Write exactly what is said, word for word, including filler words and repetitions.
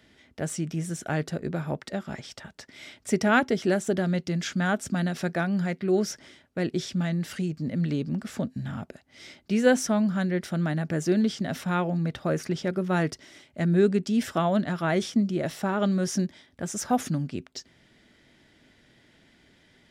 dass sie dieses Alter überhaupt erreicht hat. Zitat: Ich lasse damit den Schmerz meiner Vergangenheit los, weil ich meinen Frieden im Leben gefunden habe. Dieser Song handelt von meiner persönlichen Erfahrung mit häuslicher Gewalt. Er möge die Frauen erreichen, die erfahren müssen, dass es Hoffnung gibt.